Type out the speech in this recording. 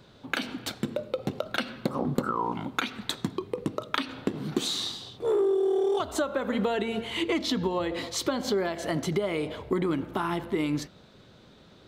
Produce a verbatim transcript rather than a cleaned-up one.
What's up, everybody? It's your boy, Spencer X, and today we're doing five things